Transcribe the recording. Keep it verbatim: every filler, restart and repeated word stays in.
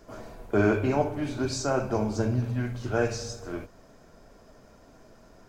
Euh, et en plus de ça, dans un milieu qui reste